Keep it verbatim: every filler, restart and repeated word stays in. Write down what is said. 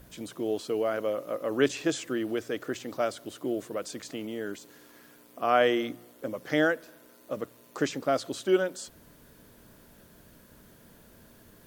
Christian school, so I have a, a rich history with a Christian classical school for about sixteen years. I am a parent of a Christian classical student.